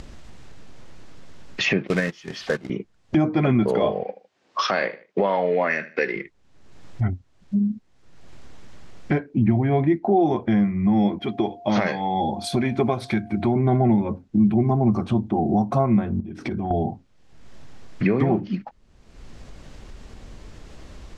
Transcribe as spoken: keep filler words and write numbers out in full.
シュート練習したり。やってるんですか？はい、ワンオンワンやったり。うん、え、代々木公園のちょっとあの、はい、ストリートバスケってどんなものがどんなものかちょっとわかんないんですけど。代々木